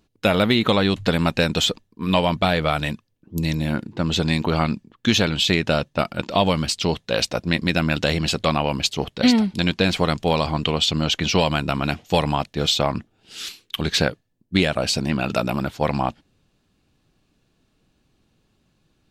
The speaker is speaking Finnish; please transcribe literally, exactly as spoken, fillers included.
tällä viikolla juttelin, mä teen tuossa Novan päivää, niin, niin tämmöisen niin kuin ihan kyselyn siitä, että, että avoimesta suhteesta, että mitä mieltä ihmiset on avoimesta suhteesta. Mm. Ja nyt ensi vuoden puolella on tulossa myöskin Suomeen tämmöinen formaatti, jossa on, oliko se Vieraissa nimeltään tämmöinen formaatti?